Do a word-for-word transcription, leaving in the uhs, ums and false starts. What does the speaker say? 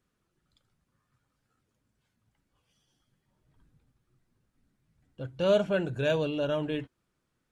The turf and gravel around it